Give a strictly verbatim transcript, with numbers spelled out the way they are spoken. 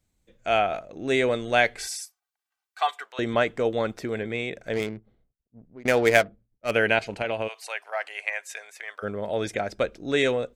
uh, Leo and Lex comfortably might go one two in a meet. I mean, we know we have other national title hopes like Rocky Hansen, Simeon Burnwell, all these guys, but Leo